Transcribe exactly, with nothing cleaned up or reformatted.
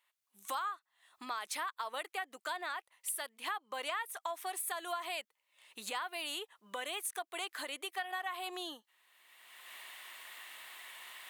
वा! माझ्या आवडत्या दुकानात सध्या बऱ्याच ऑफर्स चालू आहेत. यावेळी बरेच कपडे खरेदी करणार आहे मी.